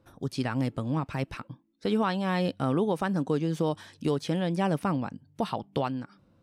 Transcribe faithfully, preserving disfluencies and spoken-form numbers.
有一人的饭碗歹捧，这句话应该呃，如果翻成国语就是说有钱人家的饭碗不好端啊。